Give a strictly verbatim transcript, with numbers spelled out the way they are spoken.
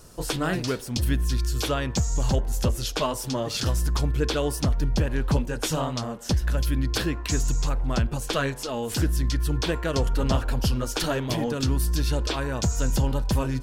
Nein, Raps um witzig zu sein, behauptest, dass es Spaß macht. Ich raste komplett aus, nach dem Battle kommt der Zahnarzt. Greif in die Trickkiste, pack mal ein paar Styles aus. vierzehn geht zum Bäcker, doch danach kam schon das Timeout. Peter Lustig hat Eier, sein Sound hat Qualität.